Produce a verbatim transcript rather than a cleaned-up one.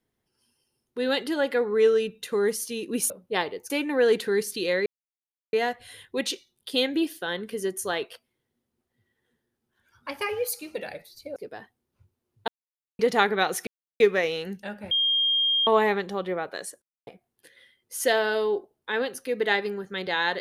We went to like a really touristy, we, yeah, I did, stayed in a really touristy area, which can be fun because it's like. I thought you scuba dived too. Scuba. To talk about scubaing. Okay. Oh, I haven't told you about this. Okay. So I went scuba diving with my dad